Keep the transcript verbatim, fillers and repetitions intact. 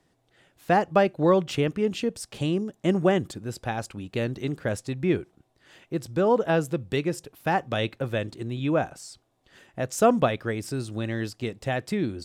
Fat Bike World Championships came and went this past weekend in Crested Butte. It's billed as the biggest fat bike event in the U S. At some bike races, winners get tattoos